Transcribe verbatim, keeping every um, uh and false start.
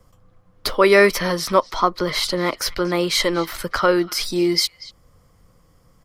Toyota has not published an explanation of the codes used.